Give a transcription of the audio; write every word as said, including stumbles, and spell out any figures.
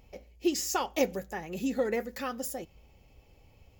He saw everything and he heard every conversation.